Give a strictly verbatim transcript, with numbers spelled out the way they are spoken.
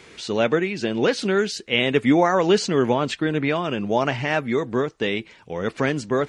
celebrities and listeners. And if you are a listener of On Screen and Beyond and want to have your birthday or a friend's birthday